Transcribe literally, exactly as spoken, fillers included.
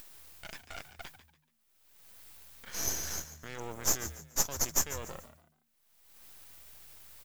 因为我们是超级脆弱的。